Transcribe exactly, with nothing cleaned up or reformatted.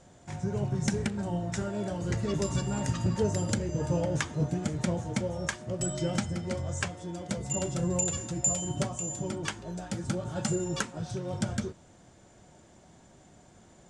So don't be sitting home, turning on the cable tonight, because I'm capable of being culpable of adjusting your assumption of what's cultural. They call me fossil food, and that is what I do. I show up at you.